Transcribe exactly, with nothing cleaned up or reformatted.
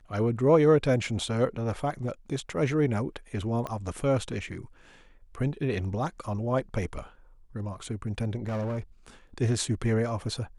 I would draw your attention, sir, to the fact that this Treasury note is one of the first issue, printed in black on white paper, remarked Superintendent Galloway. This is Superior Officer.